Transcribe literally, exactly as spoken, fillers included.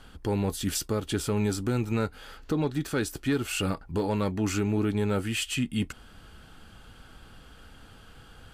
Pomoc i wsparcie są niezbędne, to modlitwa jest pierwsza, bo ona burzy mury nienawiści i